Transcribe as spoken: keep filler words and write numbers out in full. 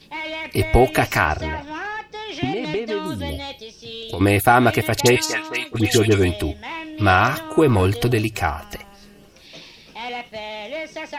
e poca carne, né beve vino, come è fama che facesse al tempo di sua gioventù, ma acque molto delicate.